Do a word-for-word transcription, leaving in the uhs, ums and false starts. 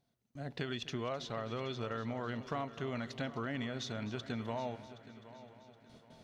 Activities to us are those that are more impromptu and extemporaneous and just involve